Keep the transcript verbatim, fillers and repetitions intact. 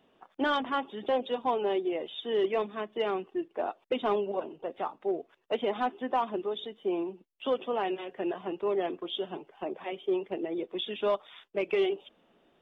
那他执政之后呢，也是用他这样子的非常稳的脚步，而且他知道很多事情做出来呢，可能很多人不是很很开心，可能也不是说每个人